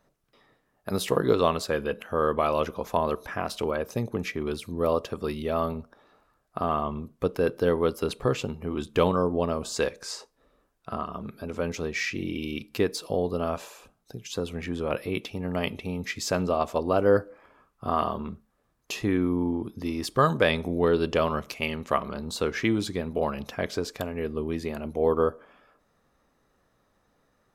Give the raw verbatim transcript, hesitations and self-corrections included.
And the story goes on to say that her biological father passed away, I think, when she was relatively young, um, but that there was this person who was donor one oh six, um, and eventually she gets old enough, I think she says when she was about eighteen or nineteen, she sends off a letter um, to the sperm bank where the donor came from. And so she was, again, born in Texas, kind of near the Louisiana border.